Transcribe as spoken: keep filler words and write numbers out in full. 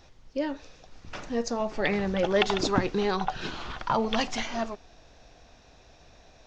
yeah, that's all for Anime Legends right now. I would like to have a